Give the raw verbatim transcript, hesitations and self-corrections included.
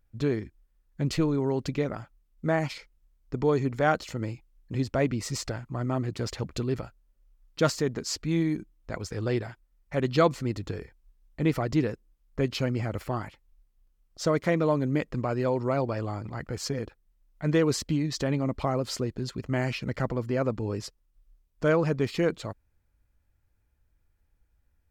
do, until we were all together. Mash, the boy who'd vouched for me and whose baby sister my mum had just helped deliver, just said that Spew, that was their leader, had a job for me to do, and if I did it, they'd show me how to fight. So I came along and met them by the old railway line, like they said, and there was Spew standing on a pile of sleepers with Mash and a couple of the other boys. They all had their shirts off.